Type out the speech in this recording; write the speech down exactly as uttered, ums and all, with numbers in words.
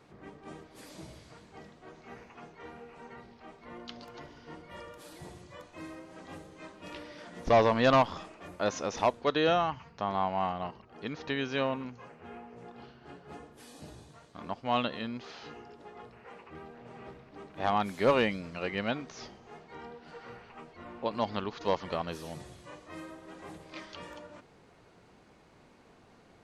So, also haben wir hier noch S S Hauptquartier, dann haben wir noch Inf-Division, dann nochmal eine Inf, Hermann Göring Regiment und noch eine Luftwaffengarnison.